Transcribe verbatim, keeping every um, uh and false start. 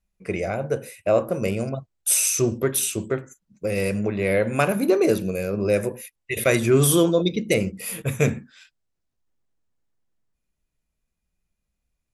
criada, ela também é uma super, super é, mulher maravilha mesmo, né? Eu levo, você faz de uso o nome que tem.